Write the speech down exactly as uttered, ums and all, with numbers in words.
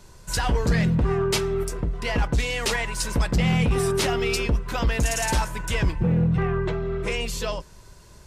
I was ready. Dad, I've been ready since my dad used to tell me he would come into the house to get me. He ain't show.